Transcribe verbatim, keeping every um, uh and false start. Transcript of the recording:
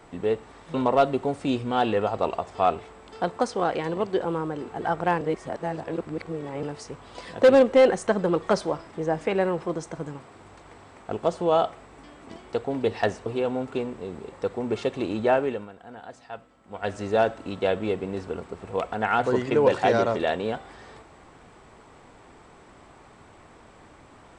البيت، مرات بيكون في إهمال لبعض الأطفال. القسوة يعني برضو أمام الأغران ليس أداة عنق بيكون عين نفسي. طيب أنا متين أستخدم القسوة إذا فعلا أنا المفروض أستخدمها؟ القسوة تكون بالحز، وهي ممكن تكون بشكل إيجابي لما أنا أسحب معززات إيجابية بالنسبة للطفل. هو أنا عارفه بحب الحاجة الفلانية،